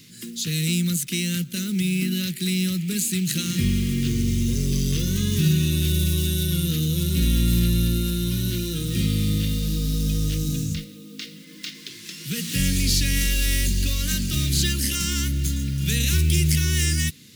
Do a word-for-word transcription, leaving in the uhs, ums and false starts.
שהיא מזכירה תמיד רק להיות בשמחה. ותן לי שאלה את כל הטוב שלך, ורק איתך אלה